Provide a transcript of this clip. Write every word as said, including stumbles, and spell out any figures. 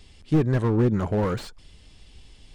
He had never ridden a horse.